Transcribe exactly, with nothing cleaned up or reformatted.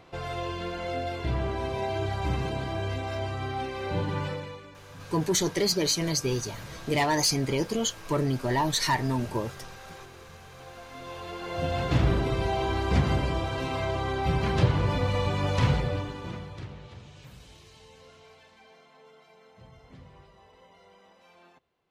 Compuso tres versiones de ella, grabadas entre otros por Nicolaus Harnoncourt.